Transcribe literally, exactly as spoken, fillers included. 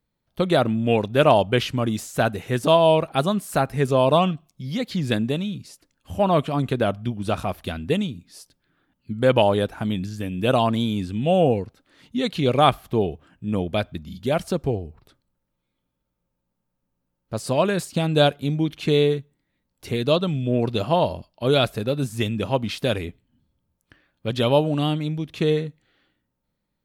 تو گر مرده را بشماری صد هزار، از آن صد هزاران یکی زنده نیست. خنک آن که در دوزخ افکنده نیست. بباید همین زنده را نیز مرد، یکی رفت و نوبت به دیگر سپرد. پس سوال اسکندر این بود که تعداد مرده ها آیا از تعداد زنده ها بیشتره؟ و جواب اونا هم این بود که